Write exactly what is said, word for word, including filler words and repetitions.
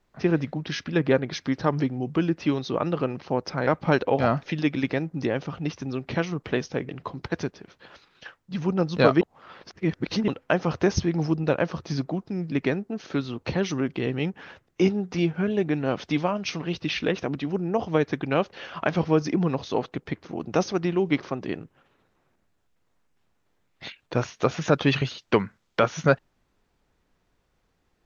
Charaktere, die gute Spieler gerne gespielt haben, wegen Mobility und so anderen Vorteilen. Es gab halt auch ja. viele Legenden, die einfach nicht in so ein Casual-Playstyle gehen, Competitive. Die wurden dann super ja. wichtig. Und einfach deswegen wurden dann einfach diese guten Legenden für so Casual Gaming in die Hölle genervt. Die waren schon richtig schlecht, aber die wurden noch weiter genervt, einfach weil sie immer noch so oft gepickt wurden. Das war die Logik von denen. Das, das ist natürlich richtig dumm. Das ist eine,